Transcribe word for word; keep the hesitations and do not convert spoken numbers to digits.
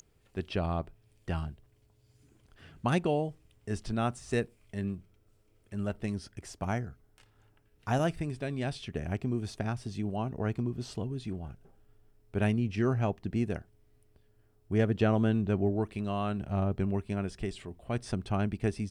the job done. My goal is to not sit and and let things expire. I like things done yesterday. I can move as fast as you want, or I can move as slow as you want. But I need your help to be there. We have a gentleman that we're working on, uh, been working on his case for quite some time because he's